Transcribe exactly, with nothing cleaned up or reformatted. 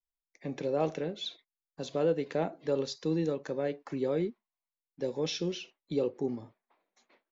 Entre d'altres, es va dedicar de l'estudi del cavall crioll, de gossos i el puma.